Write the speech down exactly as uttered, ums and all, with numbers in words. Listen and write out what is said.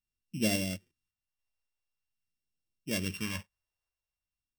Ya, ya, ya, qué chulo.